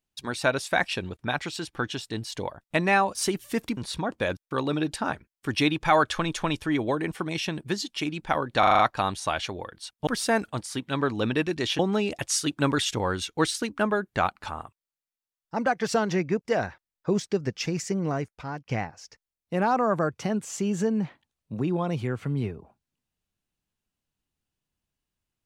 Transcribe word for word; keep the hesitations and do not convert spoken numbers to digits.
customer satisfaction with mattresses purchased in-store. And now, save fifty percent on smart beds for a limited time. For J D Power twenty twenty-three award information, visit j d power dot com slash awards. one percent on Sleep Number limited edition only at Sleep Number stores or sleep number dot com. I'm Doctor Sanjay Gupta, host of the Chasing Life podcast. In honor of our tenth season, we want to hear from you.